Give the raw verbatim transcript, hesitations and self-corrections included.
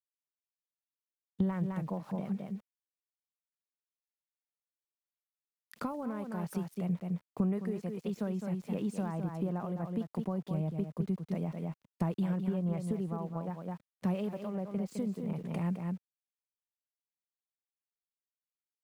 länttä kohden. Kauan aikaa sitten, kun nykyiset isoisät ja isoäidit vielä olivat pikkupoikia ja pikkutyttöjä, tai ihan pieniä sylivauvoja, tai eivät olleet edes syntyneetkään,